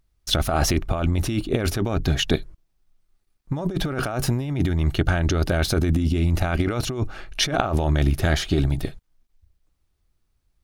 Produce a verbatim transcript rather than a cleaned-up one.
مصرف اسید پالمیتیک ارتباط داشته. ما به طور قطع نمیدونیم که پنجاه درصد دیگه این تغییرات رو چه عواملی تشکیل میده.